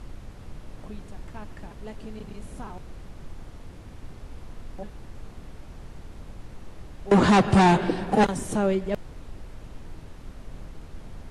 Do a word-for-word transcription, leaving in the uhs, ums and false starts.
kuita kaka, lakini ni sawa. Hapa sawa.